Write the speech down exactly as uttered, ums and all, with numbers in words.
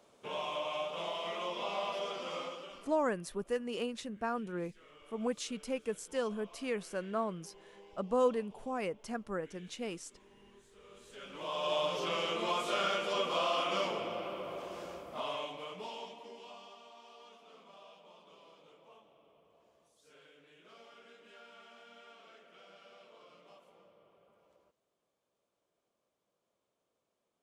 Florence, within the ancient boundary, from which she taketh still her tierce and nuns, abode in quiet, temperate, and chaste.